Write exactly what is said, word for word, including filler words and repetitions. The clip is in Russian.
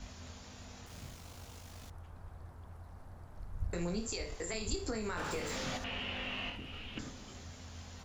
Иммунитет. Зайди в Play Market.